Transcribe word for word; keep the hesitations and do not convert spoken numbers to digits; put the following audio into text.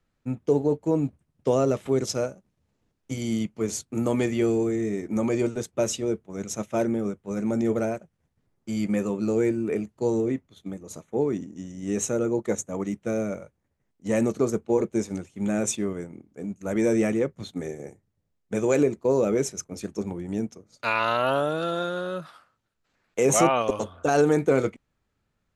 Tocó con toda la fuerza y pues no me dio, eh, no me dio el espacio de poder zafarme o de poder maniobrar y me dobló el, el codo y pues me lo zafó y, y es algo que hasta ahorita ya en otros deportes, en el gimnasio, en, en la vida diaria, pues me, me duele el codo a veces con ciertos movimientos. Ah, Eso wow. totalmente me lo